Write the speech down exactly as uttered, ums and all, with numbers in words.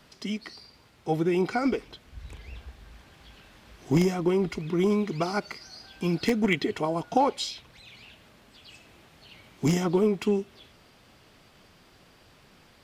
Stick of the incumbent. We are going to bring back integrity to our courts. We are going to